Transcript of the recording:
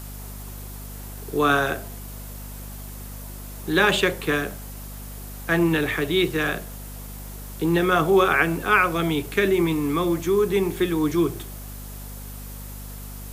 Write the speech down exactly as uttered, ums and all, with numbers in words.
ولا شك أن الحديث إنما هو عن أعظم كلم موجود في الوجود،